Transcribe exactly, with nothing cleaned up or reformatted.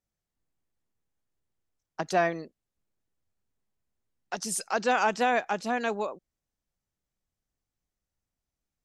I don't, I just, I don't, I don't, I don't know what